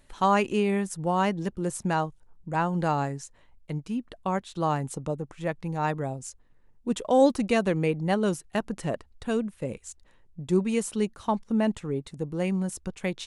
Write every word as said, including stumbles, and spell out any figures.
High ears, wide lipless mouth, round eyes, and deep arched lines above the projecting eyebrows, which altogether made Nello's epithet, toad-faced, dubiously complimentary to the blameless Batrachian.